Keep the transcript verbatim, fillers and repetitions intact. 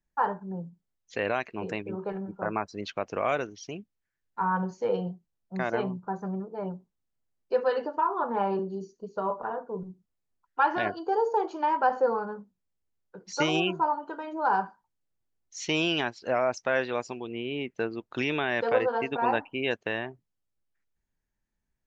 Para também. Será que não tem vinte Pelo que ele me falou. farmácia vinte e quatro horas, assim? Ah, não sei. Não sei, Caramba. não faço a mínima ideia. Porque foi ele que falou, né? Ele disse que só para tudo. Mas É. é interessante, né, Barcelona? Todo mundo Sim, fala muito bem de lá. sim, as, as praias de lá são bonitas, o clima é Você gostou das parecido com o praias? daqui até.